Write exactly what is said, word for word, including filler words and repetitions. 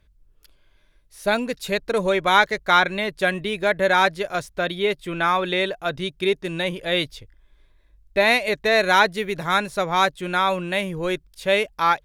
सङ्घ क्षेत्र होयबाक कारणेँ चण्डीगढ़ राज्य स्तरीय चुनाव लेल अधिकृत नहि अछि, तेँ एतय राज्य विधानसभा चुनाव नहि होइत छै आ